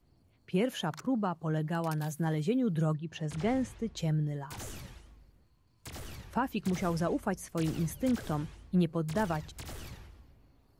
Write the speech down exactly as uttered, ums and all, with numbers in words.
Pierwsza próba polegała na znalezieniu drogi przez gęsty, ciemny las. Fafik musiał zaufać swoim instynktom i nie poddawać